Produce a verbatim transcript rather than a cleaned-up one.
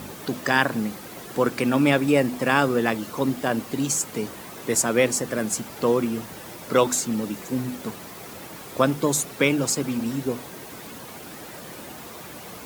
tu carne, porque no me había entrado el aguijón tan triste de saberse transitorio, próximo difunto. Cuántos pelos he vivido,